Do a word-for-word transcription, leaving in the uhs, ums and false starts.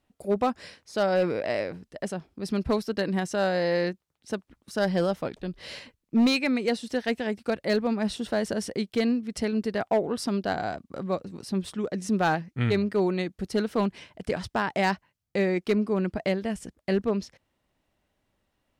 grupper, så øh, altså, hvis man poster den her, så, øh, så, så hader folk den. Mega, jeg synes, det er et rigtig, rigtig godt album, og jeg synes faktisk også, igen, vi taler om det der orgel, som der hvor, som slu, ligesom var mm. gennemgående på telefon, at det også bare er øh, gennemgående på alle deres albums.